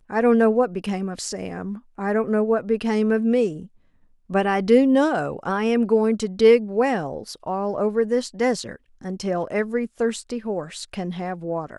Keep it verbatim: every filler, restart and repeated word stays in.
I don't know what became of Sam. I don't know what became of me. But I do know I am going to dig wells all over this desert until every thirsty horse can have water.